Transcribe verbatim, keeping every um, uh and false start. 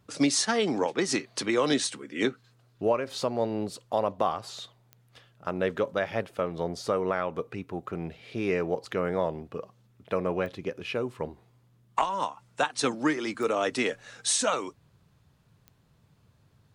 worth me saying, Rob, is it, to be honest with you? What if someone's on a bus and they've got their headphones on so loud that people can hear what's going on but don't know where to get the show from? Ah, that's a really good idea. So,